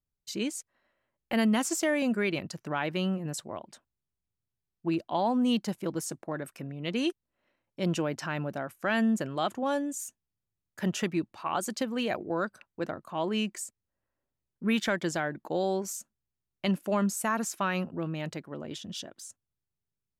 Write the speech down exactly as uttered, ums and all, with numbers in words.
She's and a necessary ingredient to thriving in this world. We all need to feel the support of community, enjoy time with our friends and loved ones, contribute positively at work with our colleagues, reach our desired goals, and form satisfying romantic relationships.